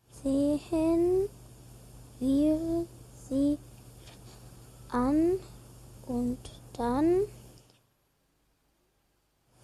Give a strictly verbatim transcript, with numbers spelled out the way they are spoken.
sehen wir sie an und dann